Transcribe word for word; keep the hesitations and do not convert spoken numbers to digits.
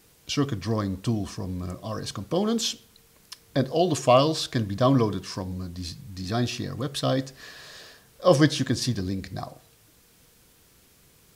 circuit drawing tool from uh, R S Components. And all the files can be downloaded from uh, the DesignShare website, of which you can see the link now.